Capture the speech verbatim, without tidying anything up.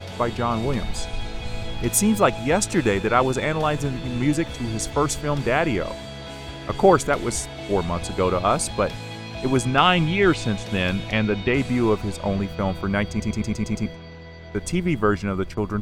by John Williams. It seems like yesterday that I was analyzing the music to his first film, Daddy-O. Of course, that was four months ago to us, but it was nine years since then and the debut of his only film for nineteen the T V version of the children's